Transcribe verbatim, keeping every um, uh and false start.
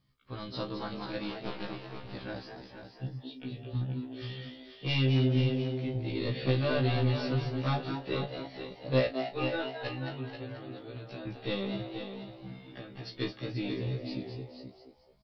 poi non so, domani magari parlerò del resto. Spiegare. Ehm, che dire, Ferrari messa a parte, Red Bull, Red Bull però ha davvero tante, tante aspettative, sì.